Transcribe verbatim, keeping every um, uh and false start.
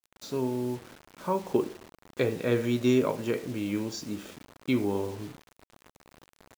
so how could an everyday object be used if it were